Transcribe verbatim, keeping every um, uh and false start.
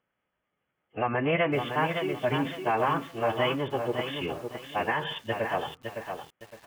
La manera més fàcil per instal·lar les eines de protecció. Pedaç de català.